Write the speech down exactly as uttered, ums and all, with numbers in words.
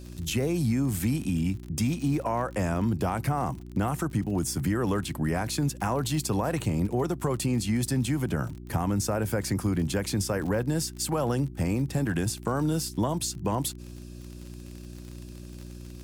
J U V E D E R M dot com. Not for people with severe allergic reactions, allergies to lidocaine, or the proteins used in Juvederm. Common side effects include injection site redness, swelling, pain, tenderness, firmness, lumps, bumps,